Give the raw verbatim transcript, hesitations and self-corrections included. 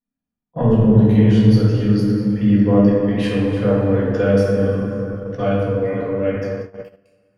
Auto-publications that used Peabody Picture favorite test and title rewriting.